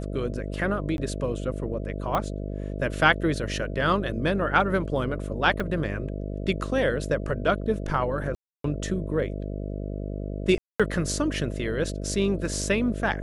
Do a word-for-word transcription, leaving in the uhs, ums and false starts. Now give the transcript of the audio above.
goods that cannot be disposed of for what they cost, that factories are shut down and men are out of employment for lack of demand, declares that productive power has grown too great. The consumption theorist, seeing the same fact,